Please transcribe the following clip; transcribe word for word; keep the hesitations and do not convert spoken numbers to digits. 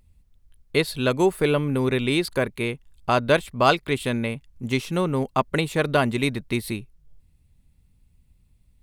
ਇਸ ਲਘੂ ਫ਼ਿਲਮ ਨੂੰ ਰਿਲੀਜ਼ ਕਰਕੇ ਆਦਰਸ਼ ਬਾਲਕ੍ਰਿਸ਼ਨ ਨੇ ਜਿਸ਼ਨੂ ਨੂੰ ਆਪਣੀ ਸ਼ਰਧਾਂਜਲੀ ਦਿੱਤੀ ਸੀ।